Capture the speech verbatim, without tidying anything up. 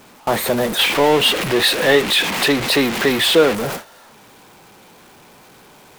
I can expose this H T T P server